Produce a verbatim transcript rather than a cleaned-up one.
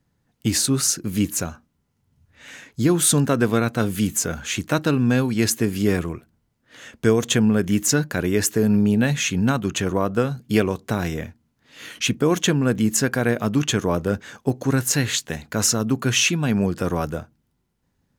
Iisus, vița. Eu sunt adevărata viță și Tatăl meu este vierul. Pe orice mlădiță care este în mine și n-aduce roadă, El o taie. Și pe orice mlădiță care aduce roadă, o curățește ca să aducă și mai multă roadă.